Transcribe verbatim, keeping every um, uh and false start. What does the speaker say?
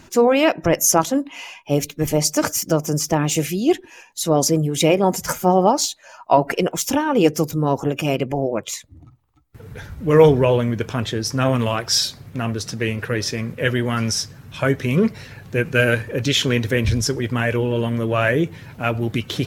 Victoria, Brett Sutton, heeft bevestigd dat een stage vier, zoals in Nieuw-Zeeland het geval was, ook in Australië tot de mogelijkheden behoort. We're all rolling with the punches. No one likes numbers to be increasing. Everyone's hoping that the additional interventions that we've made all along the way uh, will be kick